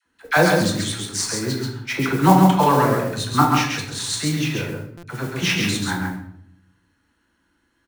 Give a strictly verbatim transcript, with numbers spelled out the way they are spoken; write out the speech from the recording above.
As Missus Susan says, she could not tolerate as much as the seizure of a fishing smack.